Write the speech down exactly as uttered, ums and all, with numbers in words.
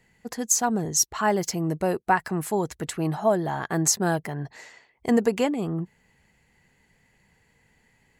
Childhood summers piloting the boat back and forth between Holla and Smögen. In the beginning,